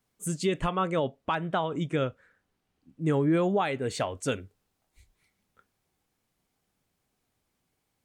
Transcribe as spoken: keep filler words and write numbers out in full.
直接他妈给我搬到一个纽约外的小镇。